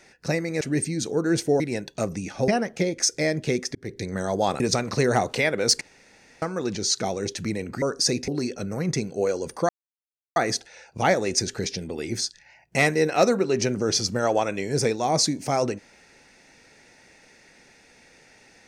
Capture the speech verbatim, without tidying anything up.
claiming it to refuse orders for ingredient of the Holocaust cakes and cakes depicting marijuana. It is unclear how cannabis, some religious scholars to be an ingredient, say holy anointing oil of Christ, violates his Christian beliefs. And in other religion versus marijuana news, a lawsuit filed in